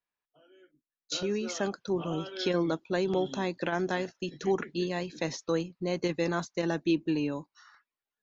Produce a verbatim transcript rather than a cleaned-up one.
Ĉiuj sanktuloj, kiel la plej multaj grandaj liturgiaj festoj, ne devenas de la Biblio.